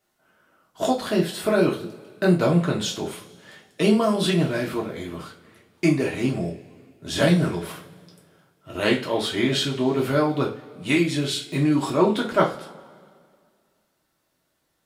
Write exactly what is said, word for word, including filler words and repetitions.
God geeft vreugde en dankenstof. Eenmaal zingen wij voor eeuwig, in de hemel, zijn lof. Rijdt als heerser door de velden, Jezus in uw grote kracht.